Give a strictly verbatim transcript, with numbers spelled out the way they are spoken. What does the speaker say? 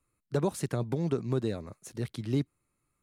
D'abord, c'est un Bond moderne, c'est-à-dire qu'il est